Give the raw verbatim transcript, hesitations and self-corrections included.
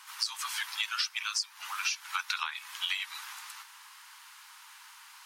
So verfügt jeder Spieler symbolisch über drei Leben.